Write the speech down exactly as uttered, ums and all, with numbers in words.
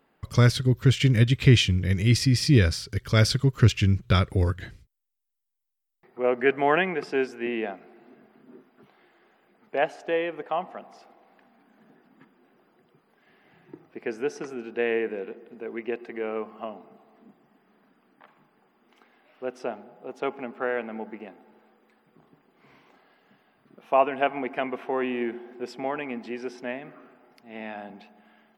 a classical Christian education, and A C C S at classical christian dot org. Well, good morning. This is the uh, best day of the conference, because this is the day that, that we get to go home. Let's um, let's open in prayer and then we'll begin. Father in heaven, we come before you this morning in Jesus' name, and